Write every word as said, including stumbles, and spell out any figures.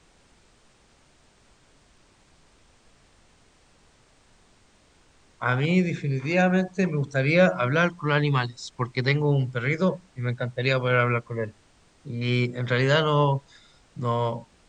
A mí definitivamente me gustaría hablar con animales, porque tengo un perrito y me encantaría poder hablar con él. Y en realidad no, no.